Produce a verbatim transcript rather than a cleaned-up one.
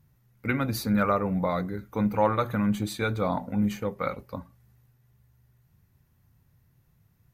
Prima di segnalare un bug, controlla che non ci sia già un issue aperto.